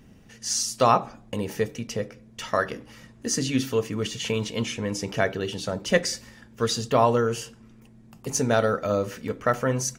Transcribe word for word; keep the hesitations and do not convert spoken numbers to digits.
Stop and a fifty tick target. This is useful if you wish to change instruments and calculations on ticks versus dollars. It's a matter of your preference.